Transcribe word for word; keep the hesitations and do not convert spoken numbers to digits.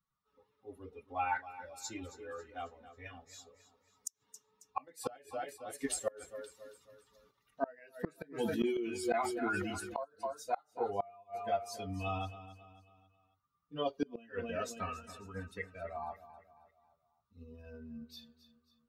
over the black uh, sealer we already have on the panels. So I'm excited. Let's get started. All right, guys. First thing we'll do is after these parts sat for a while, I've got some, uh, you know, a thin layer of dust on it, so we're going to take that off. And